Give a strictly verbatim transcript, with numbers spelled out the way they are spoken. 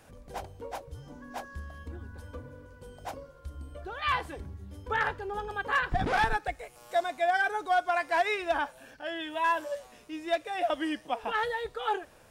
¿Qué haces? ¡Baja que nos van a matar! Espérate, que, que me quedé agarrado con el paracaídas. Ay, vale. ¿Y si es que hay avispa? ¡Vaya y corre!